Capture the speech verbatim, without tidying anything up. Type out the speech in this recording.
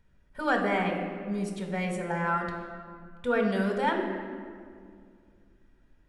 "Who are they?" mused Gervais aloud. "Do I know them?"